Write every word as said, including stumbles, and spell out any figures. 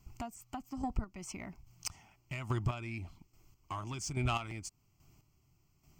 That's that's the whole purpose here. Everybody, our listening audience,